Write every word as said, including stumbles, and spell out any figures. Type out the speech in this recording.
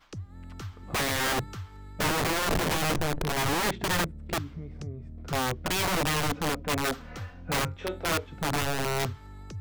Ešte, keď mi to prírodne sa na tému, čo to, čo to znamená